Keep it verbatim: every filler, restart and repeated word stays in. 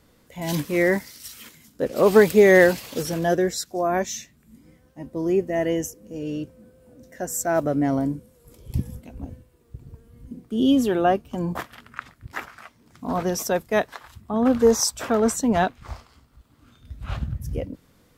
pan here. But over here is another squash. I believe that is a cassava melon. Got my bees are liking all this, so I've got all of this trellising up. It's getting